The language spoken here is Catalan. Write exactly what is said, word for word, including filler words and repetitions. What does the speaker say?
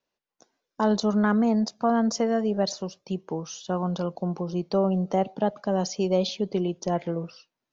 Els ornaments poden ser de diversos tipus, segons el compositor o intèrpret que decideixi utilitzar-los.